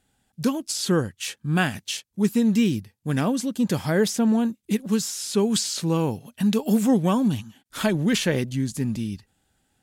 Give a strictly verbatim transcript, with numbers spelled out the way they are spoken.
Don't search, match with Indeed. When I was looking to hire someone, it was so slow and overwhelming. I wish I had used Indeed.